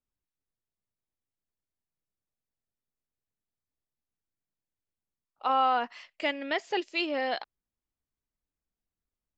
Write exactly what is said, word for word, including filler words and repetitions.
آه كان مثل فيه